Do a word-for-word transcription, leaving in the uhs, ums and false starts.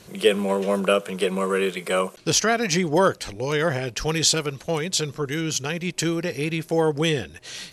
getting more warmed up and getting more ready to go. The strategy worked. Loyer had twenty-seven points in Purdue's ninety-two to eighty-four win.